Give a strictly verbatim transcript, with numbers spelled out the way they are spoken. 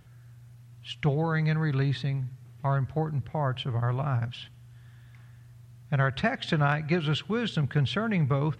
Storing and releasing are important parts of our lives. And our text tonight gives us wisdom concerning both